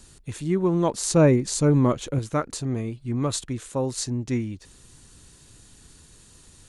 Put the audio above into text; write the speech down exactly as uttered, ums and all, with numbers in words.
If you will not say so much as that to me, you must be false indeed.